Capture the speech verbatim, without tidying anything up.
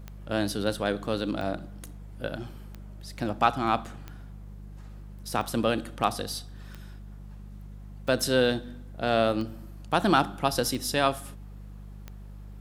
Uh, and so that's why we call them uh, uh, it's kind of a bottom-up subsymbolic process. But uh, um, bottom-up process itself